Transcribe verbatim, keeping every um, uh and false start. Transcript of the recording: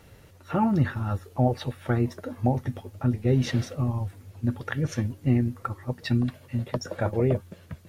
Carney has also faced multiple allegations of nepotism and corruption in his career.